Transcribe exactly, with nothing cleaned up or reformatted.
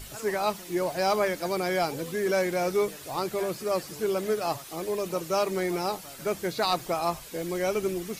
asiga ah iyo waxyaabaha ay qabanayaan hadii ilaahay yiraahdo waxaan kaloo sidaas si lamid ah aan ula dardaarmaynaa dadka shacabka ah ee magaalada Muqdisho